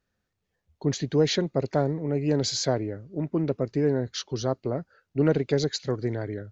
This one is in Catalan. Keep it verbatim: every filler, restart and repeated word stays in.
Constitueixen, per tant, una guia necessària, un punt de partida inexcusable d'una riquesa extraordinària.